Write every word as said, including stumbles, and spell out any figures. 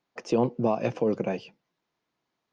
Aktion war erfolgreich.